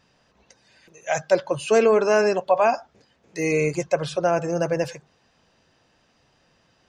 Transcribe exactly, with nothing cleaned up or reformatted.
Hasta el consuelo, ¿verdad?, de los papás, de que esta persona va a tener una pena efectiva.